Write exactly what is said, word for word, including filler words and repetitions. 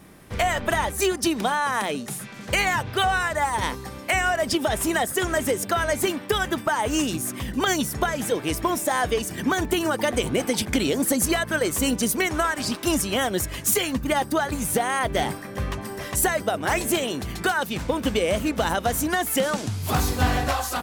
É Brasil demais! É agora! É hora de vacinação nas escolas em todo o país! Mães, pais ou responsáveis, mantenham a caderneta de crianças e adolescentes menores de quinze anos sempre atualizada! Saiba mais em gov ponto br barra vacinação!